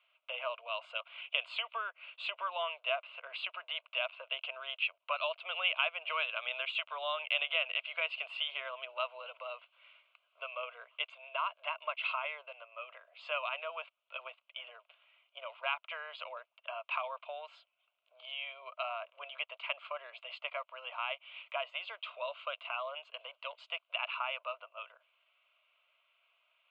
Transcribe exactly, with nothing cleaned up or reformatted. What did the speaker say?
they held well. So, again, super, super long depth, or super deep depth that they can reach, but ultimately, I've enjoyed it. I mean, they're super long, and again, if you guys can see here, let me level it above the motor. It's not that much higher than the motor. So, I know with, with either, you know, Raptors or uh, power poles, you, uh, when you get the ten footers, they stick up really high. Guys, these are twelve foot talons, and they don't stick that high above the motor.